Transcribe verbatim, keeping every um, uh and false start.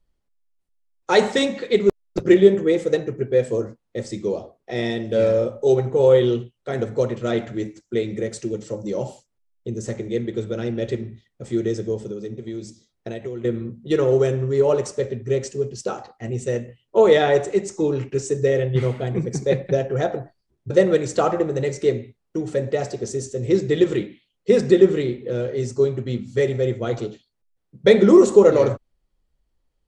I think it was a brilliant way for them to prepare for F C Goa. And uh, Owen Coyle kind of got it right with playing Greg Stewart from the off in the second game, because when I met him a few days ago for those interviews, and I told him, you know, when we all expected Greg Stewart to start, and he said, oh yeah, it's it's cool to sit there and, you know, kind of expect that to happen. But then when he started him in the next game, two fantastic assists, and his delivery, his delivery uh, is going to be very, very vital. Bengaluru scored a lot of